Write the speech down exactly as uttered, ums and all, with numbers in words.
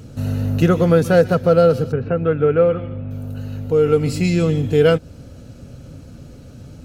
Quiero comenzar estas palabras expresando el dolor por el homicidio de un integrante